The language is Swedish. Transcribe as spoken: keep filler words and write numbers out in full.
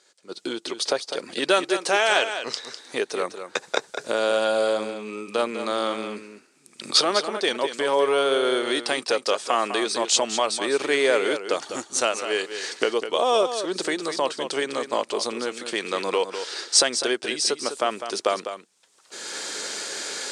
som ett utropstecken. Identitär heter den. uh, den uh, Så den har kommit in och vi har vi tänkte att fan, det är ju snart sommar så vi rear ut den. Sen vi, vi har gått bara, ska vi inte få in den snart, ska vi inte få in den snart. Och sen fick vi in den och då sänkte vi priset med femtio spänn.